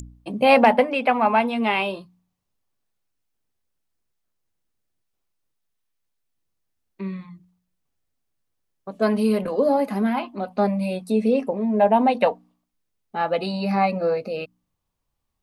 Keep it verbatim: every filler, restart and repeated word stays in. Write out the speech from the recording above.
Thế bà tính đi trong vòng bao nhiêu ngày? Ừ. Một tuần thì đủ thôi, thoải mái. Một tuần thì chi phí cũng đâu đó mấy chục. Mà bà đi hai người thì